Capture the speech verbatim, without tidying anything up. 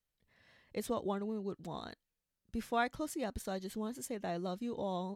It's what Wonder Woman would want. Before I close the episode, I just wanted to say that I love you all,